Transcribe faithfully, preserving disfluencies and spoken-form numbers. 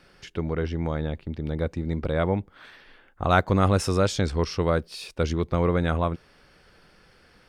či tomu režimu aj nejakým tým negatívnym prejavom. Ale ako náhle sa začne zhoršovať tá životná úroveň a hlavne